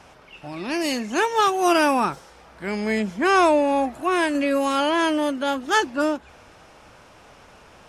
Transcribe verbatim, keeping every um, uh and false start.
Wananisema kurewa kimishao kwandi walano takatu